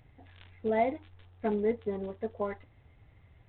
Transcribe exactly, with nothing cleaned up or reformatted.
fled from Lisbon with the court.